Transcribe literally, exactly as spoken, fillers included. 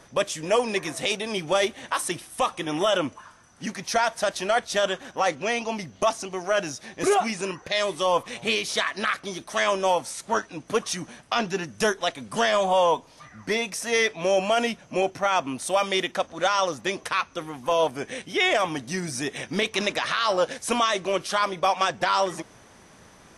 But you know niggas hate anyway. I say fucking and let them. You can try touching our cheddar like we ain't gonna be busting Berettas and squeezing them pounds off, headshot knocking your crown off, squirting, put you under the dirt like a groundhog. Big said, more money, more problems. So I made a couple dollars, then copped the revolver. Yeah, I'ma use it. Make a nigga holler. Somebody gonna try me about my dollars.